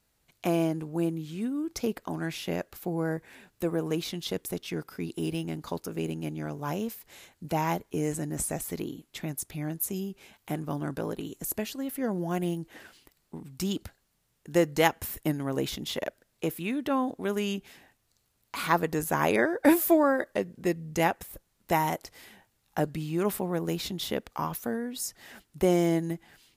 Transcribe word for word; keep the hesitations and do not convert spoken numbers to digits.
And when you take ownership for the relationships that you're creating and cultivating in your life, that is a necessity, transparency and vulnerability, especially if you're wanting deep, the depth in relationship. If you don't really have a desire for the depth that a beautiful relationship offers, then